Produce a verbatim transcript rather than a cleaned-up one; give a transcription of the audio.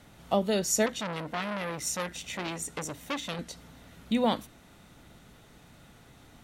Although searching in binary search trees is efficient, you won't